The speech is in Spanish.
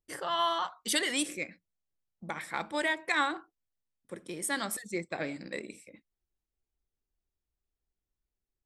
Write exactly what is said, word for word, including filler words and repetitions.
Dijo, yo le dije, baja por acá, porque esa no sé si está bien, le dije.